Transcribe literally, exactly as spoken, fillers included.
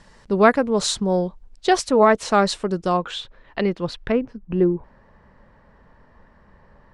The wagon was small, just the right size for the dogs, and it was painted blue.